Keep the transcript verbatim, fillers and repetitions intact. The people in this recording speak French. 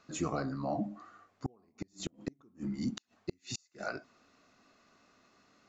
naturellement pour les questions économiques et fiscales.